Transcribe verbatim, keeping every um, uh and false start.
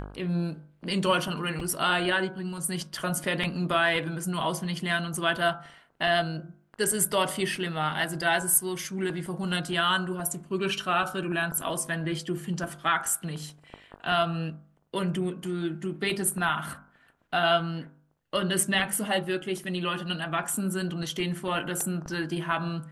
im, in Deutschland oder in den U S A, ja, die bringen uns nicht Transferdenken bei, wir müssen nur auswendig lernen und so weiter. Ähm, das ist dort viel schlimmer. Also da ist es so Schule wie vor hundert Jahren, du hast die Prügelstrafe, du lernst auswendig, du hinterfragst nicht. Ähm, und du, du, du betest nach. Ähm, und das merkst du halt wirklich, wenn die Leute dann erwachsen sind und es stehen vor, das sind, äh, die haben